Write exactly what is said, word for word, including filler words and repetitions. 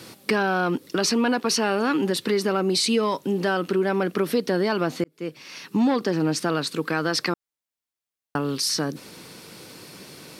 que la setmana passada, després de l'emissió del programa El Profeta de Albacete, moltes han estat les trucades que els